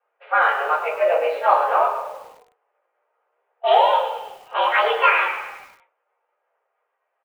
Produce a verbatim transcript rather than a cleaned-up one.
Ah, ma che quello che sono?